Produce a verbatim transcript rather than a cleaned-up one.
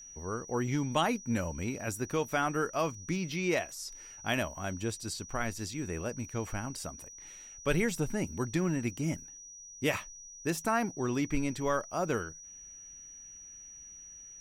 Or you might know me as the co-founder of B G S. I know, I'm just as surprised as you. They let me co-found something. But here's the thing. We're doing it again. Yeah, this time we're leaping into our other